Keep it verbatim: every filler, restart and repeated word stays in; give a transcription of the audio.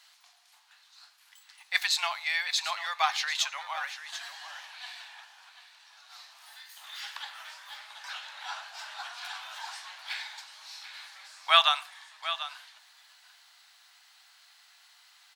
If it's not you, it's not your battery, so don't worry. Well done. Well done.